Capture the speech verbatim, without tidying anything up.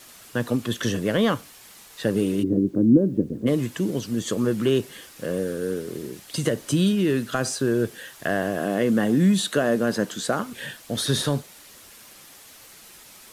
Parce que j'avais rien. J'avais pas de meubles, j'avais rien du tout. On se me surmeublait euh, petit à petit, euh, grâce euh, à Emmaüs, grâce à tout ça. On se sent